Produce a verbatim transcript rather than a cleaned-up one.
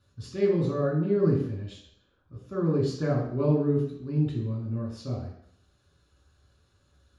The stables are nearly finished, a thoroughly stout, well-roofed lean-to on the north side.